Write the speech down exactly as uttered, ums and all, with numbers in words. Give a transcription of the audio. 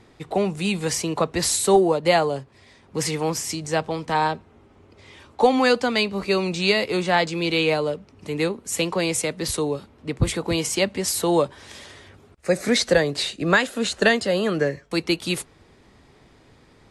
de convívio, assim, com a pessoa dela, vocês vão se desapontar. Como eu também, porque um dia eu já admirei ela, entendeu? Sem conhecer a pessoa. Depois que eu conheci a pessoa, foi frustrante. E mais frustrante ainda foi ter que